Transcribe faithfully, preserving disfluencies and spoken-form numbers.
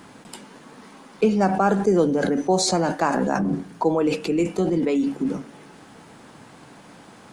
Es la parte donde reposa la carga, como el esqueleto del vehículo.